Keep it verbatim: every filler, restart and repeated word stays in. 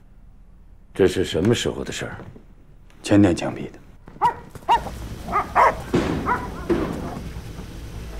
这是什么时候的事儿？前天枪毙的。